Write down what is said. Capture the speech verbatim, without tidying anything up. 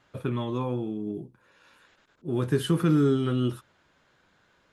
في الموضوع و... وتشوف ال...